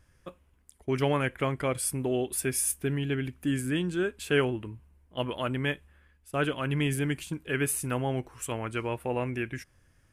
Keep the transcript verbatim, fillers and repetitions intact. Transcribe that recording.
kocaman ekran karşısında o ses sistemiyle birlikte izleyince şey oldum. Abi anime, sadece anime izlemek için eve sinema mı kursam acaba falan diye düşündüm.